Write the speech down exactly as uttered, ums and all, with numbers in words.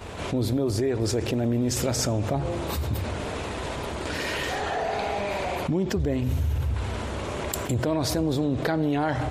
com os meus erros aqui na ministração, tá? Muito bem. Então nós temos um caminhar